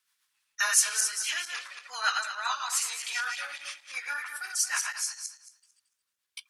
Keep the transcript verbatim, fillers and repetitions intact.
As he was attempting to pull out the raw scene encountered, he heard footsteps.